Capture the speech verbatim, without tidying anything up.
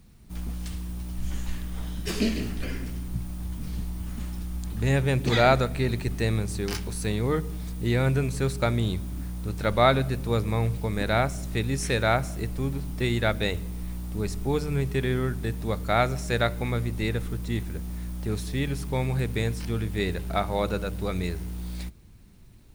Bem-aventurado aquele que teme o Senhor e anda nos seus caminhos. Do trabalho de tuas mãos comerás, feliz serás e tudo te irá bem. Tua esposa no interior de tua casa será como a videira frutífera, teus filhos como rebentos de oliveira, à roda da tua mesa.